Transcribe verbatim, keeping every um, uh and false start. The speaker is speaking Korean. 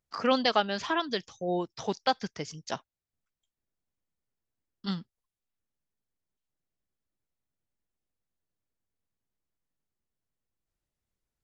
그런 데 가면 사람들 더, 더 따뜻해, 진짜. 응,